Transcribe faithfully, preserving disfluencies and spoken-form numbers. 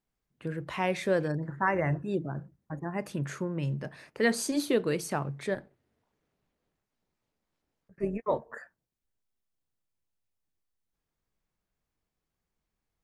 就是拍摄的那个发源地吧，好像还挺出名的。它叫吸血鬼小镇，是 York。